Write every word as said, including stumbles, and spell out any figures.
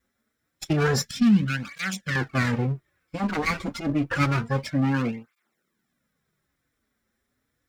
She was keen on horseback riding and wanted to become a veterinarian.